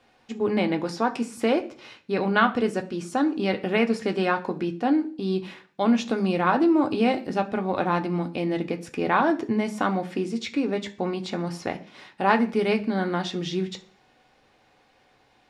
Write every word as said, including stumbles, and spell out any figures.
Ne, nego svaki set je unaprijed zapisan jer redoslijed je jako bitan i ono što mi radimo je zapravo radimo energetski rad, ne samo fizički, već pomičemo sve. Radi direktno na našem živčanom